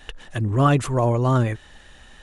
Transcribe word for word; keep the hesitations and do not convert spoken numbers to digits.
and ride for our lives.